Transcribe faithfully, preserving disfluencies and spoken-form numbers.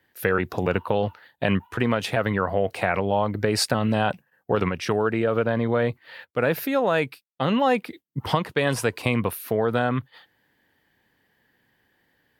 very political, and pretty much having your whole catalog based on that, or the majority of it anyway. But I feel like, unlike punk bands that came before them,